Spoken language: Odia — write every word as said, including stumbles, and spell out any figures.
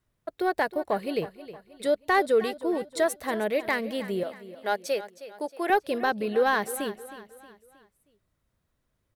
ରଣତୁଆ ତାକୁ କହିଲେ, ଜୋତା ଯୋଡ଼ିକୁ ଉଚ୍ଚ ସ୍ଥାନରେ ଟାଙ୍ଗି ଦିଅ, ନଚେତ୍ କୁକୁର କିମ୍ବା ବିଲୁଆ ଆସି